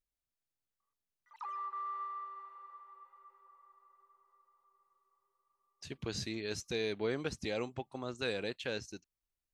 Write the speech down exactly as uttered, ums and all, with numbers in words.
Sí, pues sí, este, voy a investigar un poco más de derecha, este,